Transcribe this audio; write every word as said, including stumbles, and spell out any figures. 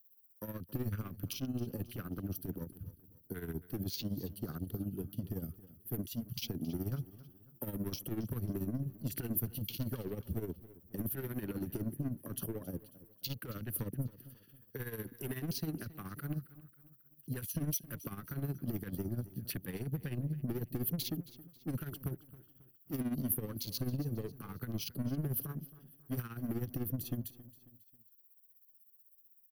Og det har betydet, at de andre må steppe op. Øh, det vil sige, at de andre yder de der fem til ti procent mere, og må stole på hinanden, i stedet for at de kigger over på anføreren eller legenden og tror, at de gør det for dem. Øh, en anden ting er bakkerne. Jeg synes, at bakkerne ligger længere tilbage på banen, mere defensivt udgangspunkt, end i forhold til tidligere, hvor bakkerne skulle med frem. Vi har en mere defensivt